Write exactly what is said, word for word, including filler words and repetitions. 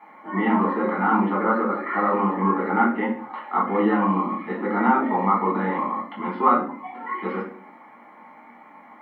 miembros del canal. Muchas gracias a cada uno de los miembros del canal que apoyan este canal con un aporte mensual.